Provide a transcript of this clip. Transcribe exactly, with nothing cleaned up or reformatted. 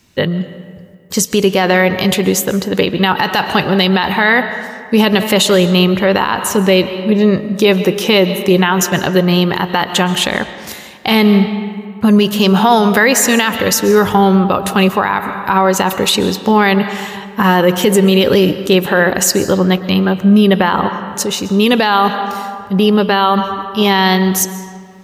and just be together and introduce them to the baby. Now, at that point when they met her, we hadn't officially named her that, so they we didn't give the kids the announcement of the name at that juncture. And when we came home, very soon after, so we were home about twenty-four hours after she was born, uh, the kids immediately gave her a sweet little nickname of Nina Bell. So she's Nina Bell, Nadima Bell, and